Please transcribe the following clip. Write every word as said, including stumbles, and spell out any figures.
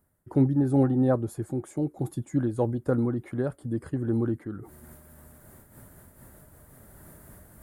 Les combinaisons linéaires de ces fonctions constituent les orbitales moléculaires qui décrivent les molécules.